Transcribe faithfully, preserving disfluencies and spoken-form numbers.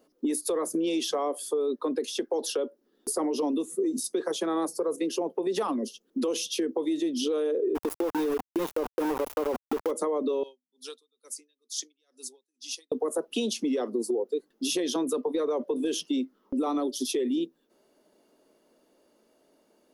jest coraz mniejsza w kontekście potrzeb samorządów i spycha się na nas coraz większą odpowiedzialność. Dość powiedzieć, że dosłownie pięć lat temu Warszawa dopłacała do budżetu edukacyjnego trzy miliardy złotych, dzisiaj dopłaca pięć miliardów złotych. Dzisiaj rząd zapowiada podwyżki dla nauczycieli.